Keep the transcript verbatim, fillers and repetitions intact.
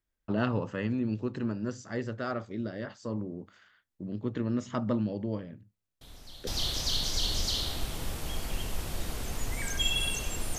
على قهوة، فاهمني، من كتر ما الناس عايزة تعرف ايه اللي هيحصل و... ومن كتر ما الناس حابة الموضوع يعني.